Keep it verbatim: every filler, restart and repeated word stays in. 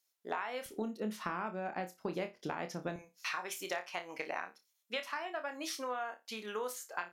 Live und in Farbe als Projektleiterin habe ich sie da kennengelernt. Wir teilen aber nicht nur die Lust an